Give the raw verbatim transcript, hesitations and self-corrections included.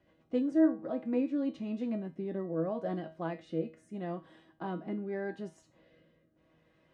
things are like majorly changing in the theater world and at Flag Shakes, you know, um, and we're just,